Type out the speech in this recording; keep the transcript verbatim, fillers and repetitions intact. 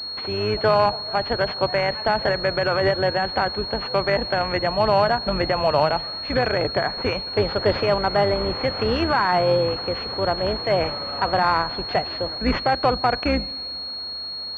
Faccia da scoperta, sarebbe bello vederla in realtà tutta scoperta, non vediamo l'ora, non vediamo l'ora. Ci verrete? Sì. Penso che sia una bella iniziativa e che sicuramente avrà successo. Rispetto al parcheggio